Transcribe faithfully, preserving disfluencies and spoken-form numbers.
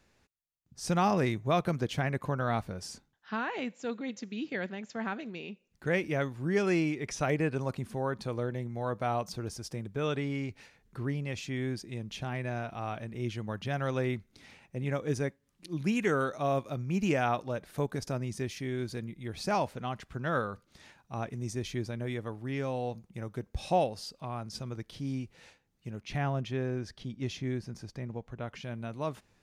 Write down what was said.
Sonali, welcome to China Corner Office. Hi, it's so great to be here. Thanks for having me. Great. Yeah, really excited and looking forward to learning more about sort of sustainability, green issues in China uh, and Asia more generally. And, you know, as a leader of a media outlet focused on these issues and yourself an entrepreneur uh, in these issues, I know you have a real, you know, good pulse on some of the key, you know, challenges, key issues in sustainable production. I'd love